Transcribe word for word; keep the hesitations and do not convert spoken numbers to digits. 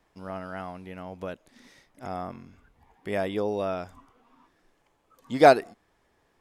and run around, you know. But, um, but yeah, you'll uh, you got